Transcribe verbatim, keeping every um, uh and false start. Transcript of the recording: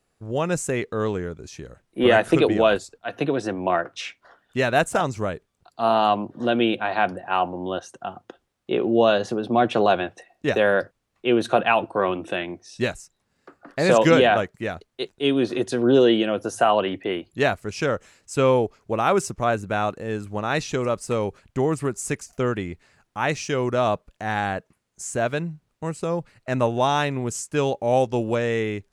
want to say earlier this year. Yeah, I think it was. I think it was in March. Yeah, that sounds right. Um, let me. I have the album list up. It was. It was March eleventh. Yeah. There. It was called Outgrown Things. Yes. And so, it's good. Yeah, like, yeah. It, it was. It's a really, you know, it's a solid E P. Yeah, for sure. So what I was surprised about is when I showed up. So doors were at six thirty. I showed up at seven or so, and the line was still all the way